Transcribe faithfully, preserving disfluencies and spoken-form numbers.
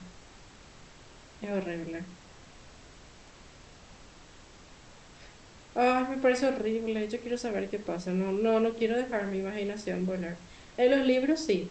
Es horrible. Ay, me parece horrible. Yo quiero saber qué pasa. No, no, no quiero dejar mi imaginación volar. En los libros sí.